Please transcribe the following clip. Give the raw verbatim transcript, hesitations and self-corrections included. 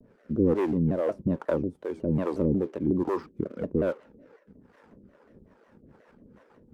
говорили не раз, мне кажется, то есть они разработали игрушки. Это